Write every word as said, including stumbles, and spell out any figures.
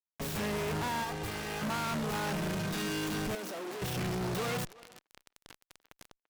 Say I am, I'm lying, 'cause I wish you were.